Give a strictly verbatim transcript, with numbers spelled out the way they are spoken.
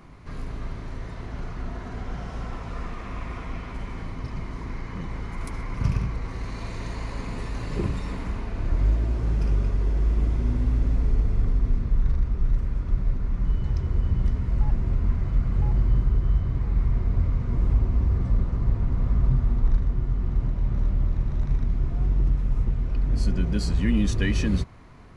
This is Union Station.